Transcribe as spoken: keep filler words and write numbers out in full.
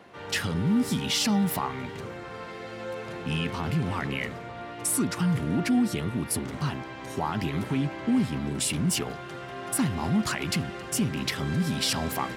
诚意烧访。一八六二年，四川泸州盐务总办华连辉为母寻酒，在茅台镇建立诚意烧坊。